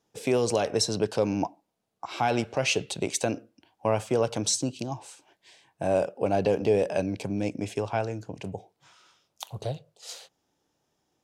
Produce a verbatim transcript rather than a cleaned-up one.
It feels like this has become highly pressured to the extent where I feel like I'm sneaking off uh, when I don't do it, and can make me feel highly uncomfortable. Okay.